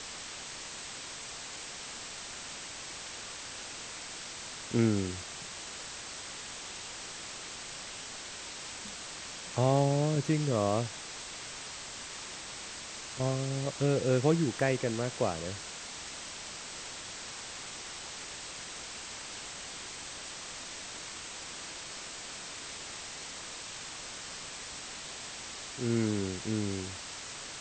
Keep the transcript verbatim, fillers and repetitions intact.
อืมอ๋อจริงเหรออ๋อเออเออเขาอยู่ใกล้กันมากกว่านะอืมอืม